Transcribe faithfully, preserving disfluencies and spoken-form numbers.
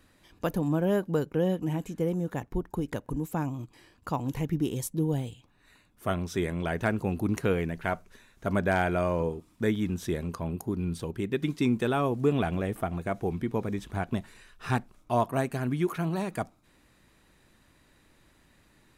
ปฐมฤกษ์เบิกฤกษ์นะฮะที่จะได้มีโอกาสพูดคุยกับคุณผู้ฟังของไทย พี บี เอส ด้วยฟังเสียงหลายท่านคงคุ้นเคยนะครับธรรมดาเราได้ยินเสียงของคุณโสภิตแต่จริงๆจะเล่าเบื้องหลังอะไรฟังนะครับผมพี่พบพนิชภักเนี่ยหัดออกรายการวิทยุครั้งแรกกับ